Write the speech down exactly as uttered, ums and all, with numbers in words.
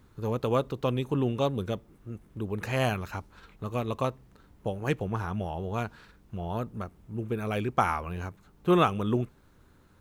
แต่ว่าแต่ว่าตอนนี้คุณลุงก็เหมือนกับดูบนแค่แหละครับแล้วก็แล้วก็บอกให้ผมมาหาหมอบอกว่าหมอแบบลุงเป็นอะไรหรือเปล่านะครับช่วงหลังเหมือนลุง